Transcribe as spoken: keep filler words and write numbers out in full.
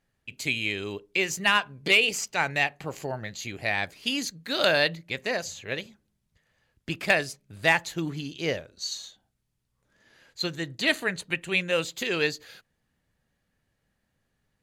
to you is not based on that performance you have. He's good, get this, ready? Because that's who he is. So the difference between those two is